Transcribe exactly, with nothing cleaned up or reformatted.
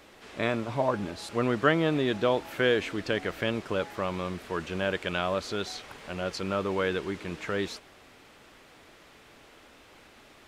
and hardness. When we bring in the adult fish, we take a fin clip from them for genetic analysis, and that's another way that we can trace